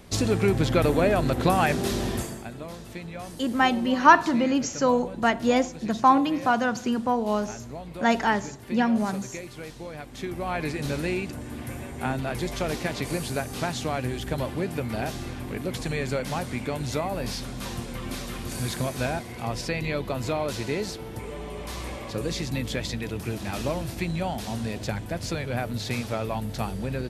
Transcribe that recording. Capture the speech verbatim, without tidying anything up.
This little group has got away on the climb. It might be hard to believe so, but yes, the founding father of Singapore was like us, young ones. Have two riders in the lead, and I just try to catch a glimpse of that class rider who's come up with them there. But it looks to me as though it might be Gonzalez who's come up there. Arsenio Gonzalez it is. So this is an interesting little group now. Laurent Fignon on the attack. That's something we haven't seen for a long time. Winner